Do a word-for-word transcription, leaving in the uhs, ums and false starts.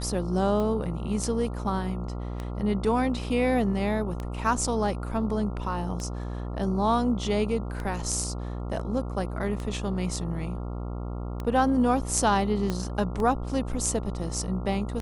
slopes are low and easily climbed, and adorned here and there with castle-like crumbling piles and long jagged crests that look like artificial masonry. But on the north side it is abruptly precipitous and banked with